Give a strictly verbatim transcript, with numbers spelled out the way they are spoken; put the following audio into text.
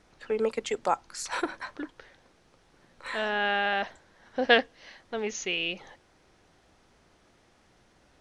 Can we make a jukebox? uh, let me see.